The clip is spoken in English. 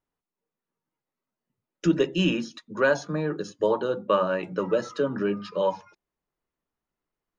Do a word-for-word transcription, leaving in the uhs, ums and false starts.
To the east, Grasmere is bordered by the Western Ridge of